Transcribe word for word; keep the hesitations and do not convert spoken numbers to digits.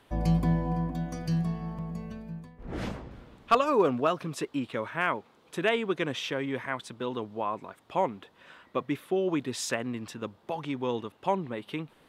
Hello and welcome to EcoHow. Today we're going to show you how to build a wildlife pond. But before we descend into the boggy world of pond making,